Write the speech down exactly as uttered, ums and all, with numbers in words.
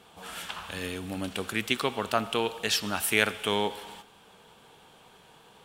eh, un momento crítico. Por tanto, es un acierto